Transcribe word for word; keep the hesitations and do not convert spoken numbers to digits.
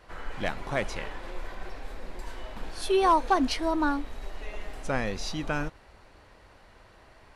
两块钱。需要换车吗？在西单。